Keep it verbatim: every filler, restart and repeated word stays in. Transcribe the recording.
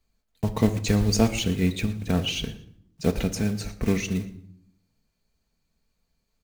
"Oko widziało zawsze jej ciąg dalszy, zatracając w próżni."